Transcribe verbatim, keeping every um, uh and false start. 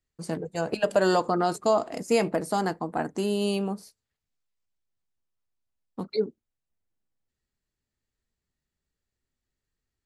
Conocerlo yo, y lo, pero lo conozco, eh, sí, en persona, compartimos. Ok,